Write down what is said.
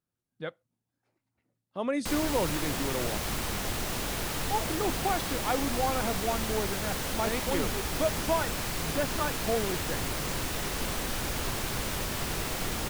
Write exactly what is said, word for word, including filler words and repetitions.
Yep. How many Super Bowls do you think you would have won? Oh, no question. I would want to have won more than that. My Thank point you. Is, but, but that's not totally fair.